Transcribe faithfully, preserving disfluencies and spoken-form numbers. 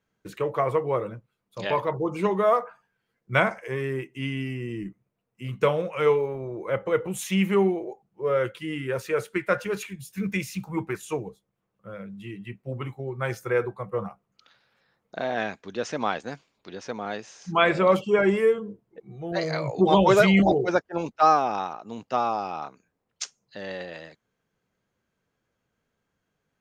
Esse que é o caso agora, né? São Paulo é. acabou de jogar, né? E, e então eu, é, é possível é, que assim, as expectativas de trinta e cinco mil pessoas é, de, de público na estreia do campeonato. É, podia ser mais, né? Podia ser mais. Mas é. eu acho que aí um, é, uma, coisa, uma coisa que não tá, não tá é...